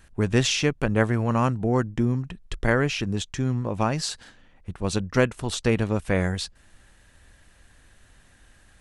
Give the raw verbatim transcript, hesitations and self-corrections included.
Were this ship and everyone on board doomed to perish in this tomb of ice? It was a dreadful state of affairs.